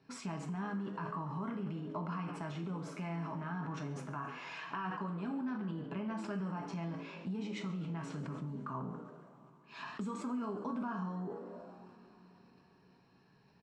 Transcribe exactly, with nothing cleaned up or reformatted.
Siaľ známy ako horlivý obhajca židovského náboženstva a ako neúnavný prenasledovateľ Ježišových nasledovníkov. So svojou odvahou